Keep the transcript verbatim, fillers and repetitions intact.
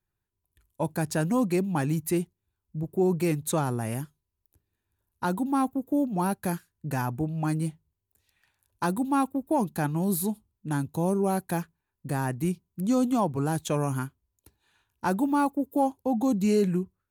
ọkacha n'oge mmalite bụkwa oge ntọala ya. Agụmakwụkwọ ụmụaka ga-abụ mmanye. Agụmakwụkwọ nka na ụzụ na nke ọrụ aka ga-adị nye onye ọbụla chọrọ ha. Agụmakwụkwọ ogo dị elu